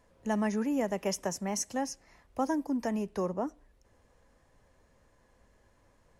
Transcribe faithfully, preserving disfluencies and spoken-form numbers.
La majoria d'aquestes mescles poden contenir torba.